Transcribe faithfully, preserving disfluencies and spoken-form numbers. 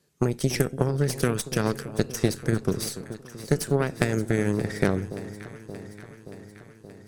My teacher always throws chalk at his pupils. That's why I am wearing a helmet.